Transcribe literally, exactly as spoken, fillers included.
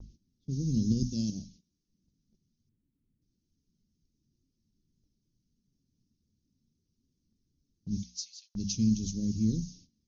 So we're going to load that up. You can see some of the changes right here.